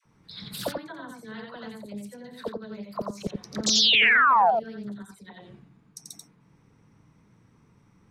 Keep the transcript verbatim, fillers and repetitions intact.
Fue internacional con la selección de fútbol de Escocia, donde jugó un partido internacional.